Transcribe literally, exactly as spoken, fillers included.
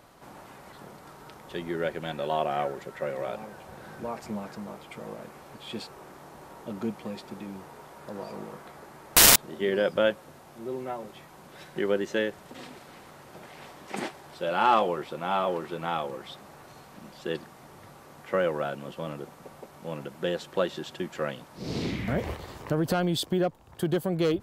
So you recommend a lot of hours of trail riding? Lots and lots and lots of trail riding. It's just a good place to do a lot of work. You hear that, bud? A little knowledge. Hear what he said? Said hours and hours and hours. Said trail riding was one of the one of the best places to train. All right. Every time you speed up to a different gait,